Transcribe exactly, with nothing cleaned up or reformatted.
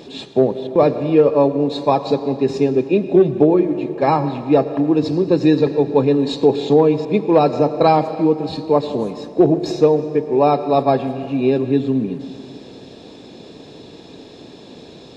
pontos. Havia alguns fatos acontecendo aqui em comboio de carros, de viaturas, muitas vezes ocorrendo extorsões vinculadas a tráfico e outras situações. Corrupção, peculato, lavagem de dinheiro, resumindo.